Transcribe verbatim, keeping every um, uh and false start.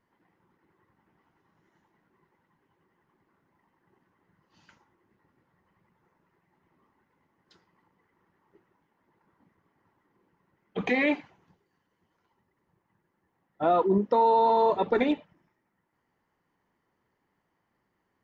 Okey. Uh, untuk apa ni?